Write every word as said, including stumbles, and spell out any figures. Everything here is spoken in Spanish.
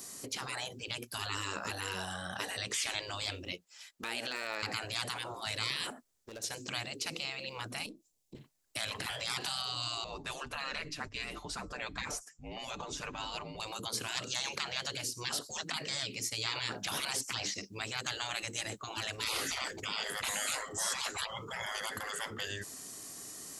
van a ir directo a la, a la, a la elección en noviembre. Va a ir la candidata más moderada de la centro-derecha, que es Evelyn Matei, el candidato de ultraderecha, que es José Antonio Kast, muy conservador, muy, muy conservador, y hay un candidato que es más ultra que él, que se llama Johannes Kaiser. Imagínate el nombre que tiene con alemán.